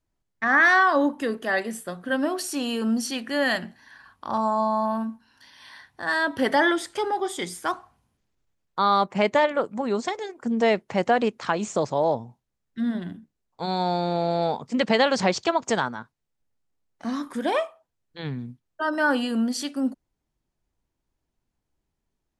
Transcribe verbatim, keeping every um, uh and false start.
아, 오케이, 오케이, 알겠어. 그러면 혹시 이 음식은, 어, 아, 배달로 시켜 먹을 수 있어? 아, 배달로, 뭐 요새는 근데 배달이 다 있어서, 응. 어, 근데 배달로 잘 시켜 먹진 않아. 아, 그래? 음. 그러면 이 음식은